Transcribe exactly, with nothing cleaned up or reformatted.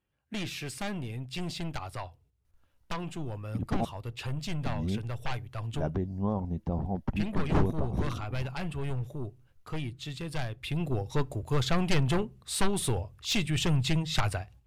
历时三年精心打造，帮助我们更好地沉浸到神的话语当中。苹果用户和海外的安卓用户可以直接在苹果和谷歌商店中搜索戏剧圣经下载。